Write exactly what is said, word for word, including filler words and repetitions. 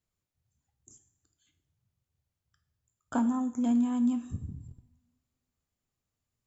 канал для няни